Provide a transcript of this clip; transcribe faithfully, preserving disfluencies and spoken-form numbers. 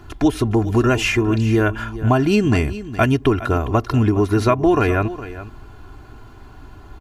способов выращивания малины, а не только воткнули возле забора и она...